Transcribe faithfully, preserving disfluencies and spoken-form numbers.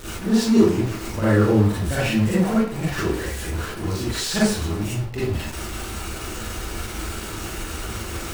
Miss Neily, by her own confession and quite naturally, I think, was excessively indignant.